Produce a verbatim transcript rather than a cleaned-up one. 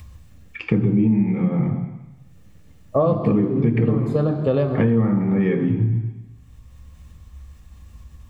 الكدابين آه، اه بطلوا كان بيدوا يبتكروا. رسالة الكلام. ايوه هي دي.